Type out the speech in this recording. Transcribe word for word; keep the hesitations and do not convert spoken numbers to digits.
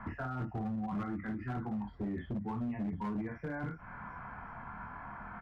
radicalizada como radicalizada como se suponía que podría ser.